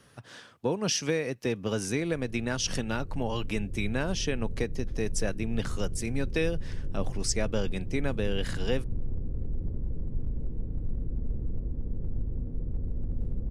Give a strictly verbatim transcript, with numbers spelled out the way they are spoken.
בואו נשווה את ברזיל למדינה שכנה כמו ארגנטינה, שנוקטת צעדים נחרצים יותר. האוכלוסייה בארגנטינה בערך רבע